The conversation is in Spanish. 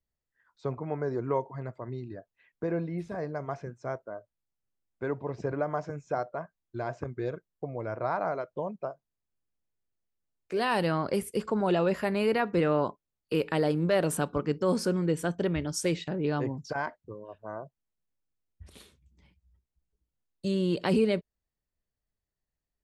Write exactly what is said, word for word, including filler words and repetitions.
Son como medio locos en la familia. Pero Lisa es la más sensata. Pero por ser la más sensata, la hacen ver como la rara, la tonta. Claro, es, es como la oveja negra, pero eh, a la inversa, porque todos son un desastre menos ella, digamos. Exacto, ajá. Y hay un